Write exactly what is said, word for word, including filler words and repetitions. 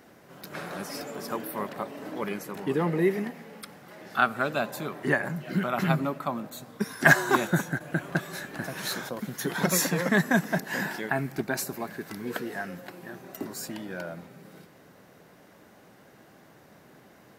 Let's, let's hope for an audience that will... You don't believe in it? I've heard that too. Yeah. But I have no comments yet. Thank you for talking to us. Thank you. Thank you. And the best of luck with the movie, and yeah, we'll see... Um,